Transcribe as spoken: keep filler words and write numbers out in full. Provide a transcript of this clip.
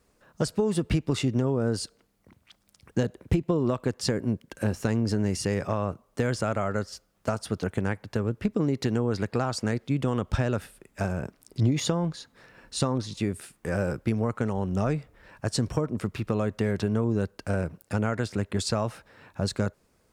I suppose what people should know is that people look at certain uh, things and they say, oh, there's that artist, that's what they're connected to. What people need to know is, like last night, you done a pile of uh, new songs, songs that you've uh, been working on now. It's important for people out there to know that uh, an artist like yourself has got